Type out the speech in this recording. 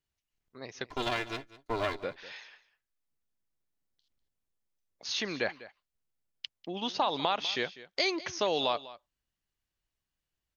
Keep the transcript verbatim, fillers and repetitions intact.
Neyse kolaydı. Kolaydı. Şimdi Ulusal Marşı en kısa olan